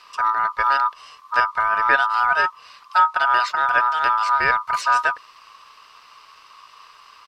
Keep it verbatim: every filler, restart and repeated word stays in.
Simplement de poder viure el primer somriure més pur procés de vida.